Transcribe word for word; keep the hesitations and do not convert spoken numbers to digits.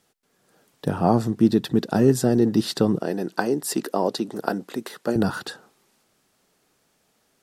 Der Hafen bietet mit all seinen Lichtern einen einzigartigen Anblick bei Nacht.